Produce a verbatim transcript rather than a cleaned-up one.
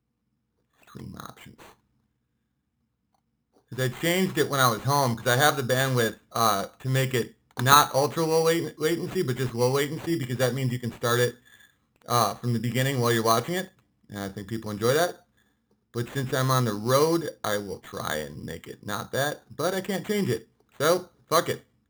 Stream options. Because I changed it when I was home because I have the bandwidth uh, to make it not ultra low lat latency, but just low latency, because that means you can start it uh, from the beginning while you're watching it. And I think people enjoy that. But since I'm on the road, I will try and make it not that. But I can't change it. So, fuck it.